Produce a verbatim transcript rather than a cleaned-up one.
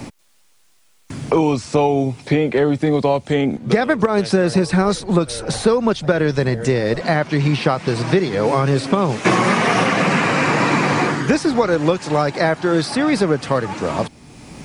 It was so pink. Everything was all pink. Gavin Bryan says his house looks so much better than it did after he shot this video on his phone. This is what it looked like after a series of retardant drops.